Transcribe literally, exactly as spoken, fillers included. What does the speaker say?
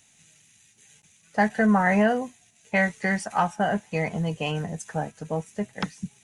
Doctor Mario characters also appear in the game as collectible stickers.